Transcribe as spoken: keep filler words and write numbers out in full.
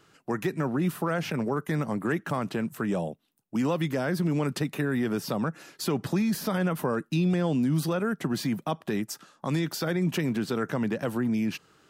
We're getting a refresh and working on great content for y'all. We love you guys and we want to take care of you this summer. So please sign up for our email newsletter to receive updates on the exciting changes that are coming to Every Niche.